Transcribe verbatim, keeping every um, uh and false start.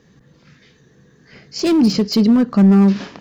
семьдесят седьмой канал